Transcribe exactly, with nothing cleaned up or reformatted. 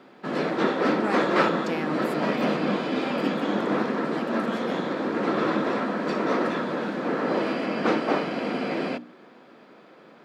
writing it down for them. They can find it.